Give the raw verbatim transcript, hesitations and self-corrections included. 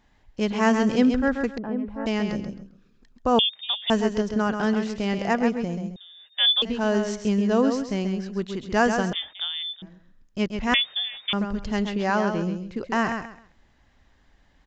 It has an imperfect understanding, both because it does not understand everything, because in those things which it does understand, it passes from potentiality to act.